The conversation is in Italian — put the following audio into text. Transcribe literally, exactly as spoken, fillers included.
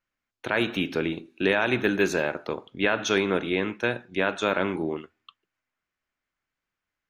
Tra i titoli: "Le ali del deserto", "Viaggio in Oriente", "Viaggio a Rangoon".